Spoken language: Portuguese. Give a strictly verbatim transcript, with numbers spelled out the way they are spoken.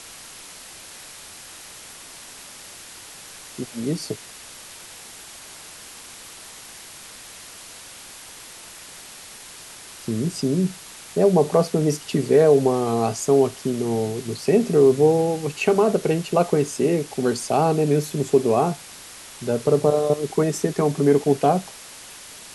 Isso. Sim, sim. É, uma próxima vez que tiver uma ação aqui no, no centro, eu vou, vou te chamar, dá pra gente ir lá conhecer, conversar, né? Mesmo se não for doar, dá pra, pra conhecer, ter um primeiro contato.